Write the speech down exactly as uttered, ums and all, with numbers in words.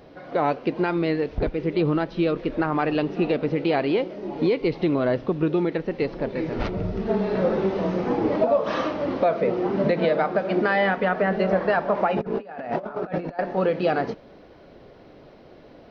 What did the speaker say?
कितना कैपेसिटी होना चाहिए और कितना हमारे लंग्स की कैपेसिटी आ रही है, ये टेस्टिंग हो रहा है। इसको ब्रीदोमीटर से टेस्ट करते थे। परफेक्ट। देखिए अब आपका कितना है, आप यहाँ पे आप देख सकते हैं आपका फाइव फिफ्टी आ रहा है, आपका डिजायर फोर एटी आना चाहिए।